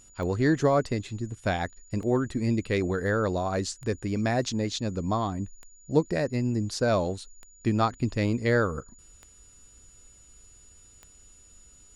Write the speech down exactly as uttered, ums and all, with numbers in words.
I will here draw attention to the fact, in order to indicate where error lies, that the imagination of the mind, looked at in themselves, do not contain error.